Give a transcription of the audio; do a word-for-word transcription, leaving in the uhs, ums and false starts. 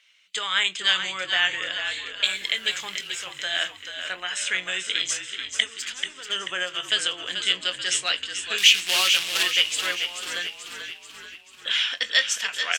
dying to know more about her, and in the context of the the last three movies, it was kind of a little bit of a fizzle in terms of just like who she was and what her backstory was, and it's tough, right?